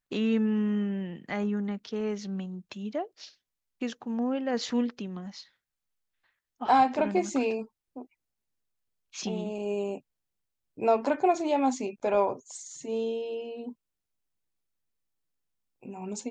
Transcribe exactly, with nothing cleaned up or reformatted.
Y mm, hay una que es Mentiras, que es como de las últimas. Ah, Ah, creo pero no que me acuerdo. sí. Sí, Eh, no, creo que no se llama así, pero sí. No, no se